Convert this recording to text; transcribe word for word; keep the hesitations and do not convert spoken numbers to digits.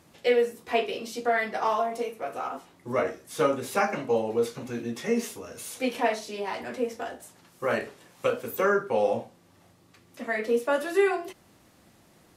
it was piping. She burned all her taste buds off. Right. So the second bowl was completely tasteless. Because she had no taste buds. Right. But the third bowl... her taste buds resumed.